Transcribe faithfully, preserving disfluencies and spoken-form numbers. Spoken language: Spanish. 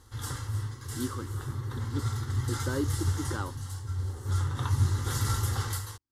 Híjole, está ahí pisado.